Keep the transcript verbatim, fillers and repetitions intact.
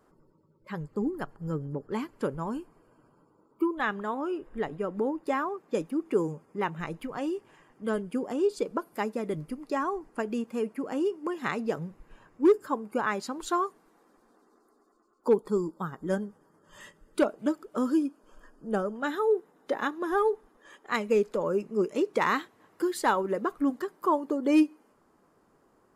Thằng Tú ngập ngừng một lát rồi nói, chú Nam nói là do bố cháu và chú Trường làm hại chú ấy, nên chú ấy sẽ bắt cả gia đình chúng cháu phải đi theo chú ấy mới hả giận, quyết không cho ai sống sót. Cô Thư òa lên, trời đất ơi, nợ máu, trả máu, ai gây tội người ấy trả, cớ sao lại bắt luôn các con tôi đi.